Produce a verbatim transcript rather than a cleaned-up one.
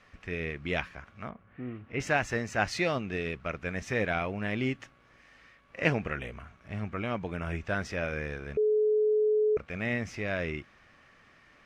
este, viaja, ¿no? Mm. Esa sensación de pertenecer a una élite es un problema. Es un problema porque nos distancia de, de pertenencia y